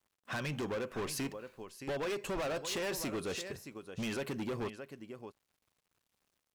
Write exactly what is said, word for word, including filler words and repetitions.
حمید دوباره پرسید بابای تو برات چه ارثی گذاشته؟ میرزا که دیگه